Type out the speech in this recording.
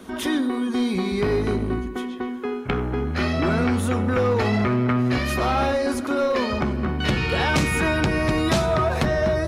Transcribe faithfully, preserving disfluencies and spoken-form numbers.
to the edge. Winds are blowing, fires glow, dancing in your head.